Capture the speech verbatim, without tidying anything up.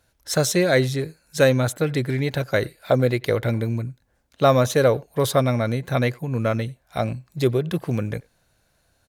सासे आइजो जाय मास्टार डिग्रीनि थाखाय आमेरिकायाव थांदोंमोन, लामा सेराव रसा नांनानै थानायखौ नुनानै आं जोबोद दुखु मोनदों।